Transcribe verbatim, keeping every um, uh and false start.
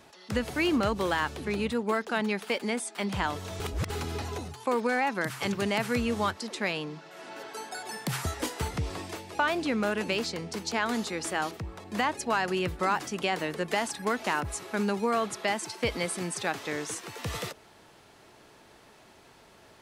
the free mobile app for you to work on your fitness and health for wherever and whenever you want to train. Find your motivation to challenge yourself. That's why we have brought together the best workouts from the world's best fitness instructors.